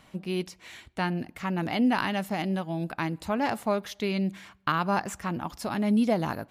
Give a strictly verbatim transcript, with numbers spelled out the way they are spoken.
geht, dann kann am Ende einer Veränderung ein toller Erfolg stehen, aber es kann auch zu einer Niederlage